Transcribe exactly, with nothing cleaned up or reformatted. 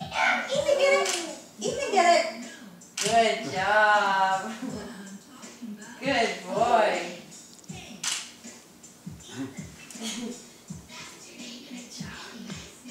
Easy, get it. Easy, get it. Good job. Good boy.